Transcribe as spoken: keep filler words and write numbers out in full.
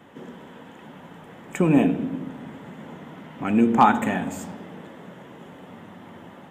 Tune in, my new podcast.